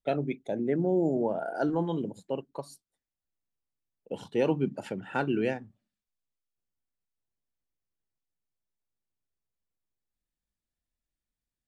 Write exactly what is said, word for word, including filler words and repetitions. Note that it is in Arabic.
كانوا بيتكلموا وقال له انا اللي بختار الكاست. اختياره بيبقى في محله يعني.